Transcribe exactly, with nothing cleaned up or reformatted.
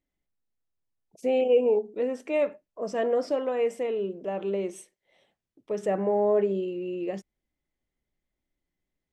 Sí, pues es que, o sea, no solo es el darles, pues, amor y gas